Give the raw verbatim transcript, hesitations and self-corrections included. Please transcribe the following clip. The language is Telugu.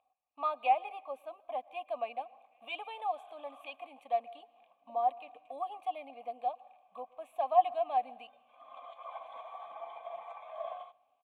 మా గ్యాలరీ కోసం ప్రత్యేకమైన విలువైన వస్తువులను సేకరించడానికి మార్కెట్ ఊహించలేని విధంగా గొప్ప సవాలుగా మారింది.